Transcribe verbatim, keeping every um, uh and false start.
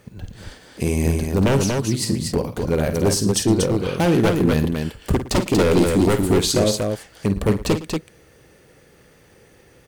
And the most recent book that I've listened to that I highly recommend, particularly if you work for yourself, and particularly